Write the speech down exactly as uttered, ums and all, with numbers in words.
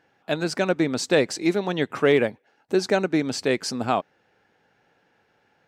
And there's going to be mistakes. Even when you're creating, there's going to be mistakes in the house.